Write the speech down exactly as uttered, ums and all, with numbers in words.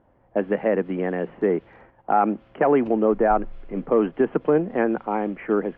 as the head of the N S C. Um, Kelly will no doubt impose discipline, and I'm sure has